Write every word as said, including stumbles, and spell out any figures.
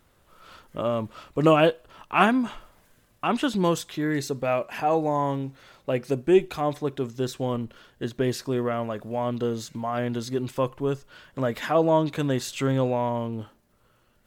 Um, but no, I I'm I'm just most curious about how long. Like, the big conflict of this one is basically around, like, Wanda's mind is getting fucked with. And, like, how long can they string along